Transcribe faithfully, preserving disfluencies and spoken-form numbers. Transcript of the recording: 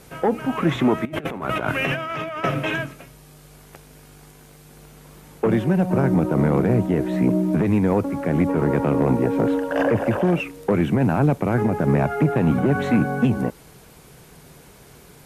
όπου χρησιμοποιείται ντομάτα. Ορισμένα πράγματα με ωραία γεύση δεν είναι ό,τι καλύτερο για τα δόντια σας. Ευτυχώς, ορισμένα άλλα πράγματα με απίθανη γεύση είναι.